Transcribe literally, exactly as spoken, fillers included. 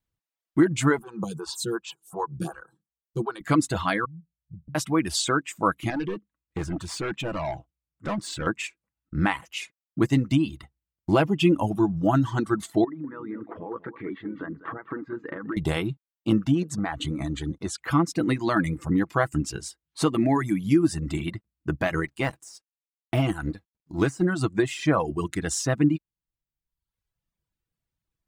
We're driven by the search for better. But when it comes to hiring, the best way to search for a candidate isn't to search at all. Don't search. Match with Indeed. Leveraging over one hundred forty million qualifications and preferences every day, Indeed's matching engine is constantly learning from your preferences. So the more you use Indeed, the better it gets. And listeners of this show will get a seventy